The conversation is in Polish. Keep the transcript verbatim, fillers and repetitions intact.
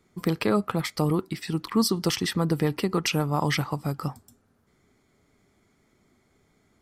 wielkiego klasztoru i wśród gruzów doszliśmy do wielkiego drzewa orzechowego.